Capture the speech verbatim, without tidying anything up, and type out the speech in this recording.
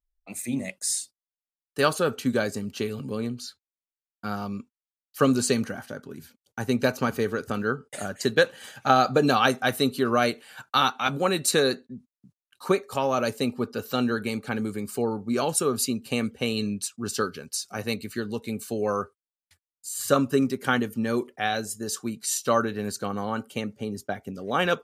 on Phoenix. They also have two guys named Jalen Williams um, from the same draft, I believe. I think that's my favorite Thunder uh, tidbit. Uh, but no, I, I think you're right. Uh, I wanted to quick call out, I think, with the Thunder game kind of moving forward. We also have seen Cam Payne's resurgence. I think if you're looking for something to kind of note as this week started and has gone on, Cam Payne is back in the lineup.